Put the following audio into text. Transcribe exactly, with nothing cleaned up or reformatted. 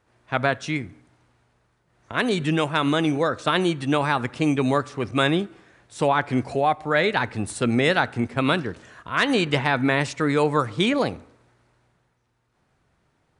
How about you? I need to know how money works. I need to know how the kingdom works with money so I can cooperate, I can submit, I can come under it. I need to have mastery over healing.